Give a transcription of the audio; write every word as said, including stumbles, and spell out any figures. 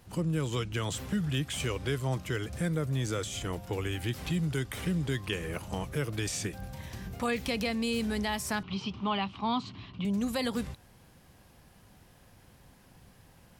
Premières audiences publiques sur d'éventuelles indemnisations pour les victimes de crimes de guerre en R D C. Paul Kagame menace implicitement la France d'une nouvelle rupture.